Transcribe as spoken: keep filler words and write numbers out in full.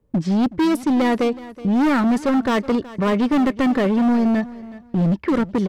G P S ഇല്ലാതെ ഈ Amazon കാട്ടിൽ വഴി കണ്ടെത്താൻ കഴിയുമോ എന്ന് എനിക്കുറപ്പില്ല.